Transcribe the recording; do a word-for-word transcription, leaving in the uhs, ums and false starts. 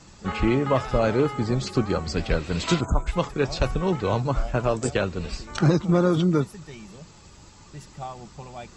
ki, vaxt ayırıb bizim studiyamıza gəldiniz. Düzdür, tapışmaq biraz çətin oldu, amma hər halda gəldiniz. Evet, mən özüm də.